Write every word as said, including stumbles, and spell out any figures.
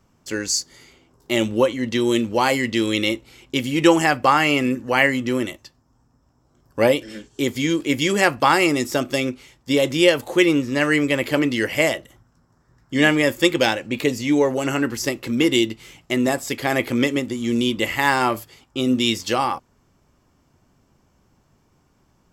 and what you're doing, why you're doing it. If you don't have buy-in, why are you doing it? Right? Mm-hmm. If you if you have buy-in in something, the idea of quitting is never even going to come into your head. You're not even going to think about it because you are one hundred percent committed, and that's the kind of commitment that you need to have in these jobs.